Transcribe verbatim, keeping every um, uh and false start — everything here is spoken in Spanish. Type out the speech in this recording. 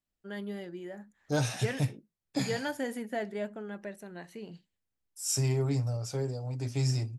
un año de vida. Yo, n- yo no sé si saldría con una persona así. Sí, uy, no, eso sería muy difícil.